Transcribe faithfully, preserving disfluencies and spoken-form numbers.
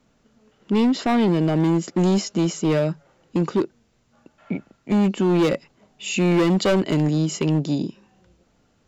Names found in the nominees' list this year include Yu Zhuye, Xu Yuan Zhen and Lee Seng Gee.